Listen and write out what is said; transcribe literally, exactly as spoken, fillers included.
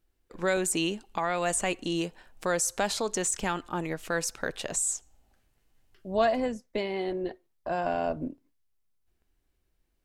Rosie, R O S I E, for a special discount on your first purchase. What has been um,